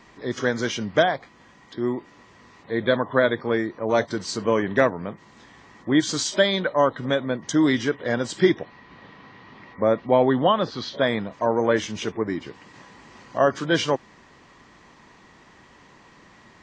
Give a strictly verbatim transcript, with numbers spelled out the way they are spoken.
a transition back to a democratically elected civilian government. We've sustained our commitment to Egypt and its people. But while we want to sustain our relationship with Egypt, our traditional